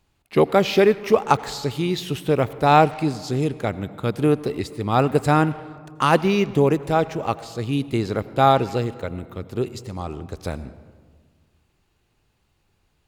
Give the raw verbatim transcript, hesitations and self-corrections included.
چوکا شرط چھُ اکھ صحیح سُستہٕ رفتار کِس ظٲہِر کرنہٕ خٲطرٕ تہِ استعمال گژھَان تہٕ آدی دھوریتھا چھُ اکھ صحیح تیز رفتار ظٲہِر کرنہٕ خٲطرٕ استعمال گژھَان۔